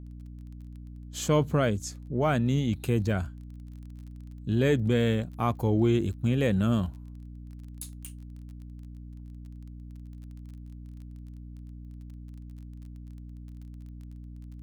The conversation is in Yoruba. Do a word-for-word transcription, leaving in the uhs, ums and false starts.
Shoprite wà ní Ìkẹjà, lẹ́gbẹ̀ẹ́ akọ̀wé ìpínlẹ̀ náà.